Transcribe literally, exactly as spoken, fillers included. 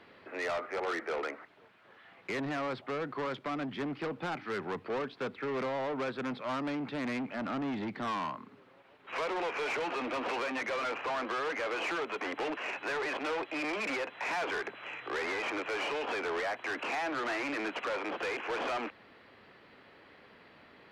in the auxiliary building. In Harrisburg, correspondent Jim Kilpatrick reports that through it all, residents are maintaining an uneasy calm. Federal officials and Pennsylvania Governor Thornburg have assured the people there is no immediate hazard. Radiation officials say the reactor can remain in its present state for some